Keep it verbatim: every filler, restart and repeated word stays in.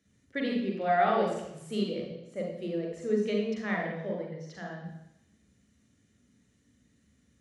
Pretty people are always conceited, said Felix, who was getting tired of holding his tongue.